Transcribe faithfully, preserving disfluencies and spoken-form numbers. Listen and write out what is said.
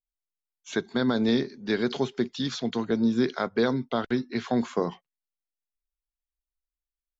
Cette même année, des rétrospectives sont organisées à Berne, Paris et Francfort.